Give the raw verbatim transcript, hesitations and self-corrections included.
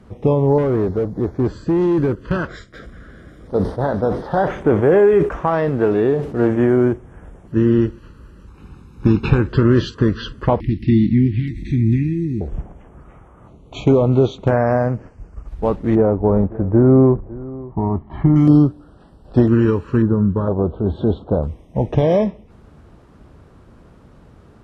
Don't worry, but if you see the text, the, the text very kindly reviews the, the characteristics, property. You have to know to understand what we are going to do for two degree of freedom vibratory system. Okay?